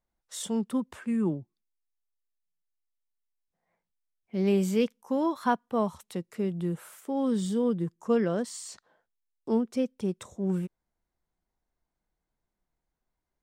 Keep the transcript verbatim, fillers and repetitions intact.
sont au plus haut. Les échos rapportent que de faux os de colosses ont été trouvés.